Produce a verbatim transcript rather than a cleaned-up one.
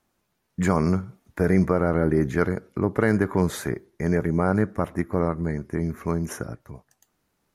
John, per imparare a leggere, lo prende con sé e ne rimane particolarmente influenzato.